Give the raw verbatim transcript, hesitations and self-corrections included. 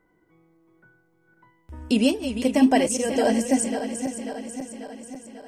Y bien, ¿qué te han parecido todas estas